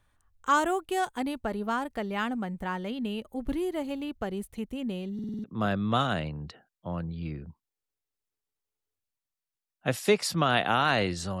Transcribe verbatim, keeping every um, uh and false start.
આરોગ્ય અને પરિવાર કલ્યાણ મંત્રાલયને ઉભરી રહેલી પરિસ્થિતિને my mind on you. I fix my eyes on